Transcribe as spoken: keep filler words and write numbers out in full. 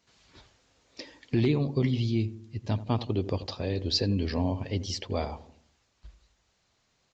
Léon Olivier est un peintre de portraits, de scènes de genre et d'histoire.